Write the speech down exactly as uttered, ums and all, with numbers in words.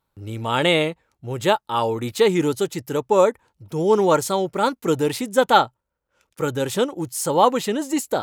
निमाणें, म्हज्या आवडीच्या हिरोचो चित्रपट दोन वर्सां उपरांत प्रदर्शीत जाता. प्रदर्शन उत्सवाभशेनच दिसता.